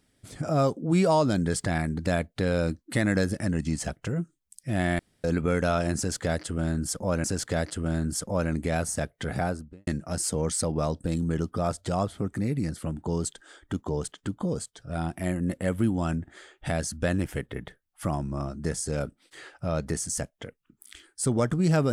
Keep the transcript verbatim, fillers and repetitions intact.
Uh, we all understand that uh, Canada's energy sector and Alberta and Saskatchewan's oil and Saskatchewan's oil and gas sector has been a source of well-paying middle-class jobs for Canadians from coast to coast to coast, uh, and everyone has benefited from uh, this uh, uh, this sector. So what we have